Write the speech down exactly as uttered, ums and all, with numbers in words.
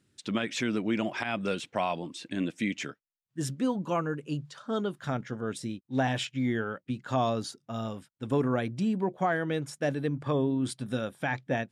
to make sure that we don't have those problems in the future. This bill garnered a ton of controversy last year because of the voter I D requirements that it imposed, the fact that